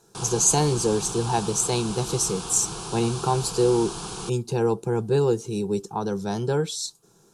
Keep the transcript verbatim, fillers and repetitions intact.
as the sensors still have the same deficits when it comes to interoperability with other vendors.